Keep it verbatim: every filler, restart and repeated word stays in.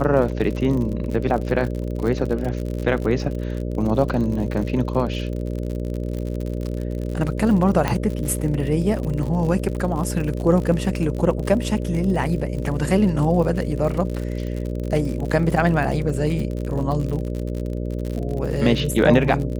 مرة فرقتين، ده بيلعب فرقة كويسة وده بيلعب فرقة كويسة، والموضوع كان كان فيه نقاش. انا بتكلم برضه على حته الاستمراريه، وان هو واكب كام عصر للكوره وكام شكل للكوره وكام شكل للعيبه. انت متخيل ان هو بدا يدرب اي وكان بيتعامل مع لعيبه زي رونالدو و ماشي، يبقى نرجع